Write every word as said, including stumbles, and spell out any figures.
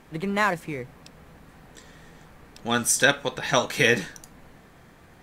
They're getting out of here. One step? What the hell, kid?